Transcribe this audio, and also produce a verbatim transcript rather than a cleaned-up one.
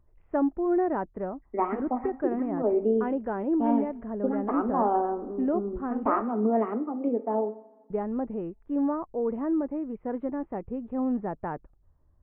संपूर्ण रात्र नृत्य करण्यात आणि गाणी म्हणण्यात घालवल्यानंतर लोक फांद्यांमध्ये किंवा ओढ्यांमध्ये विसर्जनासाठी घेऊन जातात.